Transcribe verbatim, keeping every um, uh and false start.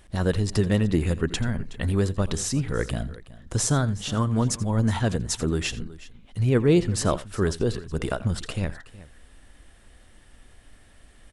now that his divinity had returned and he was about to see her again. The sun shone once more in the heavens for Lucian, and he arrayed himself for his visit with the utmost care.